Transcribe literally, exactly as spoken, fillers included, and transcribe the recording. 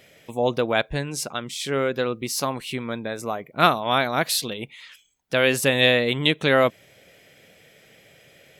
of all the weapons, I'm sure there'll be some human that's like, oh, well, actually, there is a, a nuclear